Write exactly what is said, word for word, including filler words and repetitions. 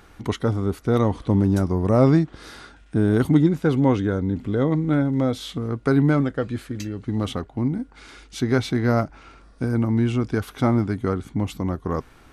Όπως κάθε Δευτέρα, οκτώ με εννιά το βράδυ. Ε, έχουμε γίνει θεσμός, Γιάννη, πλέον. Ε, μας ε, περιμένουν κάποιοι φίλοι οι οποίοι μας ακούνε. Σιγά σιγά ε, νομίζω ότι αυξάνεται και ο αριθμός των ακροατών.